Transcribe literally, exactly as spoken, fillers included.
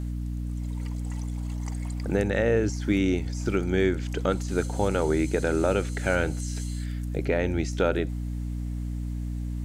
And then as we sort of moved onto the corner where you get a lot of currents, again we started